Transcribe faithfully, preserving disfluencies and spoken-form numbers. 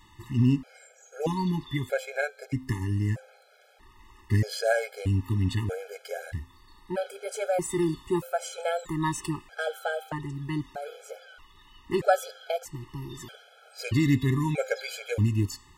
Finì l'uomo più affascinante d'Italia. Pensai che incominciavo a invecchiare. Non ti piaceva essere il più affascinante maschio alfalfa del bel paese, del quasi ex bel paese? Se giri per Roma capisci che è un idiot.